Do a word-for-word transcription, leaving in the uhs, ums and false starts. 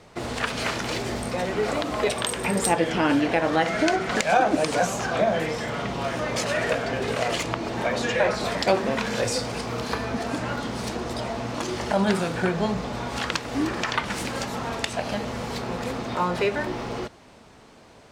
Got everything? Yep. I was out of town. You got elected? Yeah, I guess. Yeah. Vice chair. Okay. Nice. I'll move approval. Second. All in favor?